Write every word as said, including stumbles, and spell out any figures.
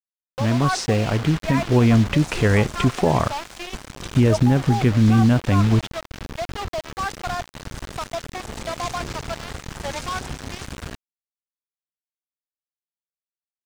and I must say I do think William do carry it too far. He has never given me nothing which